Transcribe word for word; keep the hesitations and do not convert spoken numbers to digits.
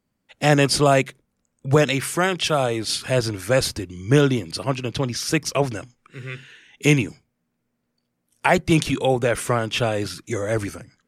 And it's like when a franchise has invested millions, one hundred twenty-six of them, mm-hmm. in you, I think you owe that franchise your everything.